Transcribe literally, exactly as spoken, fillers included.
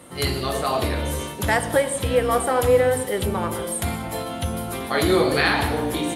in Los Alamitos? The best place to eat in Los Alamitos is Mama's. Are you a Mac or P C